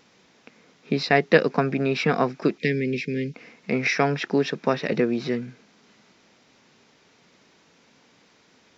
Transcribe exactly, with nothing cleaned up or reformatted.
he cited A combination of good time management and strong school support as the reasons